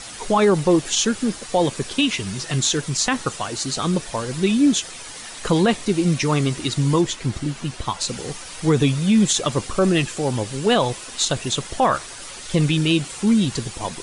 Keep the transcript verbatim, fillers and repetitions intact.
require both certain qualifications and certain sacrifices on the part of the user. Collective enjoyment is most completely possible, where the use of a permanent form of wealth, such as a park, can be made free to the public.